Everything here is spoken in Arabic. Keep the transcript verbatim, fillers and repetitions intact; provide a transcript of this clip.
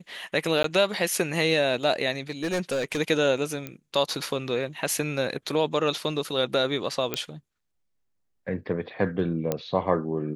لكن الغردقة بحس ان هي لا، يعني بالليل انت كده كده لازم تقعد في الفندق، يعني حاسس ان الطلوع بره الفندق في الغردقة بيبقى صعب شوية. انت بتحب السهر